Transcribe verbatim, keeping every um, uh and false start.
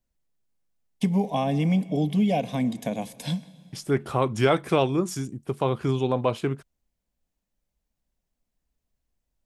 Ki bu alemin olduğu yer hangi tarafta? İşte ka- diğer krallığın siz ittifakınız olan başka bir